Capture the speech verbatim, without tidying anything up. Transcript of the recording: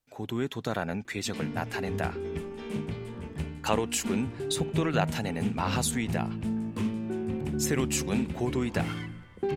고도에 도달하는 궤적을 나타낸다. 가로축은 속도를 나타내는 마하수이다. 세로축은 고도이다.